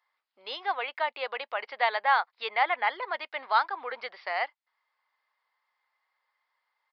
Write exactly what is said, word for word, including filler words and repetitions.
நீங்க வழிகாட்டியபடி படிச்சதாலதான் என்னால நல்ல மதிப்பெண் வாங்க முடிஞ்சது சார்.